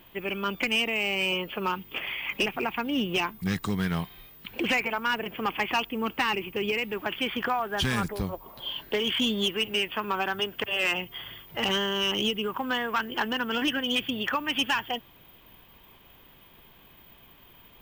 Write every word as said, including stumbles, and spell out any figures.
per mantenere insomma la, la famiglia. E come no. Tu sai che la madre insomma fa i salti mortali, si toglierebbe qualsiasi cosa, certo, insomma, per, per i figli, quindi insomma veramente eh, io dico, come, almeno me lo dicono i miei figli, come si fa senza